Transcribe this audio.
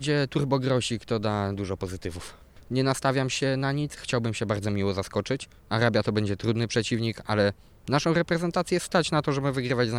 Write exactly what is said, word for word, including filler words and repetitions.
Gdzie turbogrosik to da dużo pozytywów. Nie nastawiam się na nic, chciałbym się bardzo miło zaskoczyć. Arabia to będzie trudny przeciwnik, ale naszą reprezentację stać na to, żeby wygrywać z